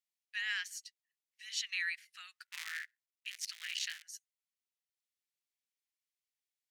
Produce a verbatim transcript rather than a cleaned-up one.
best visionary folk art installations